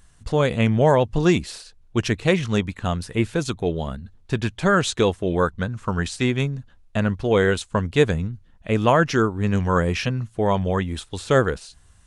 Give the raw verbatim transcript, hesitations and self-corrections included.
Employ a moral police, which occasionally becomes a physical one, to deter skillful workmen from receiving and employers from giving a larger remuneration for a more useful service.